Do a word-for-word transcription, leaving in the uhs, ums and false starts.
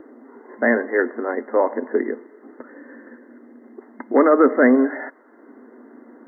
standing here tonight talking to you. One other thing